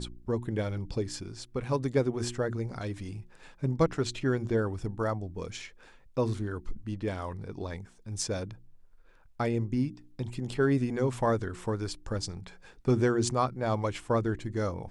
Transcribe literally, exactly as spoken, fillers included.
broken down in places, but held together with straggling ivy, and buttressed here and there with a bramble bush, Elzevir put me down at length, and said, I am beat, and can carry thee no farther for this present, though there is not now much farther to go.